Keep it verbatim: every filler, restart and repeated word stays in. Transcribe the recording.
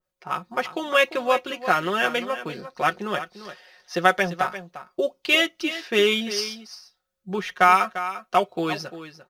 Tá? Mas como é que eu vou aplicar? Não é a mesma coisa. Claro que não é. Você vai perguntar, o que te fez buscar tal coisa?